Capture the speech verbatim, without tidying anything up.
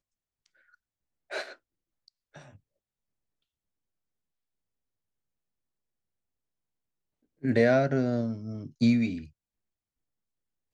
레알은 이 위.